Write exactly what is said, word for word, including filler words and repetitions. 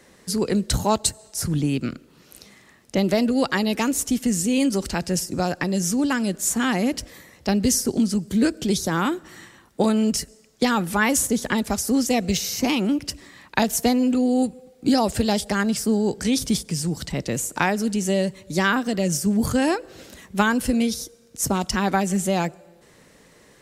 so im Trott zu leben. Denn wenn du eine ganz tiefe Sehnsucht hattest über eine so lange Zeit, dann bist du umso glücklicher und ja, weißt dich einfach so sehr beschenkt, als wenn du ja vielleicht gar nicht so richtig gesucht hättest. Also diese Jahre der Suche waren für mich zwar teilweise sehr